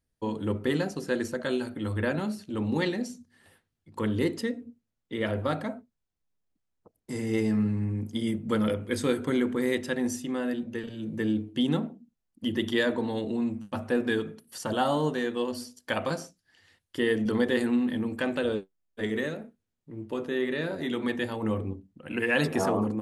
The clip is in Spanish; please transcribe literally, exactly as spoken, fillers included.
Lo, lo pelas, o sea, le sacas las- los granos, lo mueles con leche, eh, albahaca, em, y bueno, eso después lo puedes echar encima del, del, del pino y te queda como un pastel de, salado de dos capas que lo metes en un, en un cántaro de, de greda, un pote de greda y lo metes a un horno. Lo ideal es que sea un Ah, horno